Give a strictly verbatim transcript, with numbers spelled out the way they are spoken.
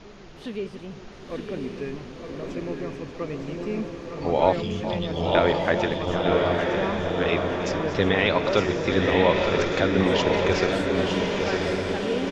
przywieźli. Orgonity, inaczej mówiąc odpromienniki. هو اه قوي في حياتي الاجتماعية بقيت اجتماعي اكتر بكتير، ان هو بتتكلم مش بتتكسف.